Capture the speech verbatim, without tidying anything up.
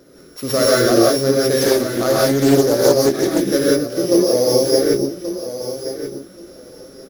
zu seiner Leistung eingeführt.